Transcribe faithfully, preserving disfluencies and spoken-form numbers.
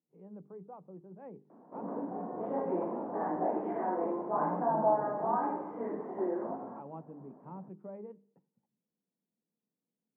in the pre-stop. So he says, hey, I'm I want them to be consecrated.